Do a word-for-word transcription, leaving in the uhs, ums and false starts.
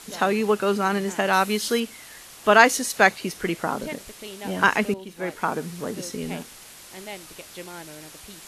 tell you what goes on in his head, obviously, but I suspect he's pretty proud of it. Yeah, I, I think he's very pround of his legacy in it. And then to get Jemima another piece